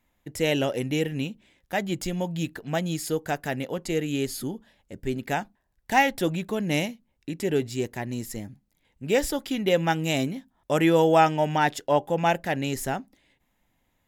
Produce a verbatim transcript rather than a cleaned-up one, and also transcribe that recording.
telo e nderni ka ji timo gik manyiso kaka ne oter Yesu e piny ka, kaeto gikone itero ji e kanise. Ngeso kinde mang'eny oriwo wang'o mach oko mar kanisa,